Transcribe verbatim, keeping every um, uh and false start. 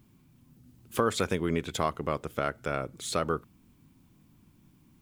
First, I think we need to talk about the fact that cyber